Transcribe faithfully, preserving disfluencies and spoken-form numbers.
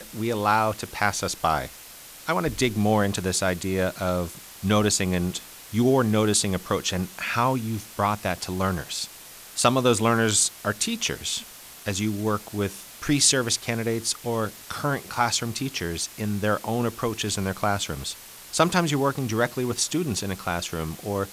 we allow to pass us by. I want to dig more into this idea of noticing and your noticing approach and how you've brought that to learners. Some of those learners are teachers as you work with pre-service candidates or current classroom teachers in their own approaches in their classrooms. Sometimes you're working directly with students in a classroom or